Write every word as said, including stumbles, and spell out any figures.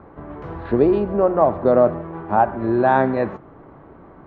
Schweden och Novgorod hade länge